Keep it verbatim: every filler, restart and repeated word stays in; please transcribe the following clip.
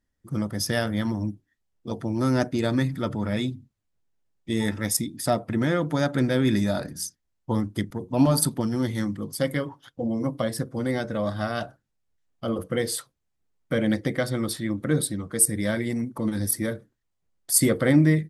con lo que sea, digamos, lo pongan a tirar mezcla por ahí. Eh, reci- o sea, primero puede aprender habilidades, porque po- vamos a suponer un ejemplo, o sea que como unos países ponen a trabajar a los presos, pero en este caso no sería un preso, sino que sería alguien con necesidad. Si aprende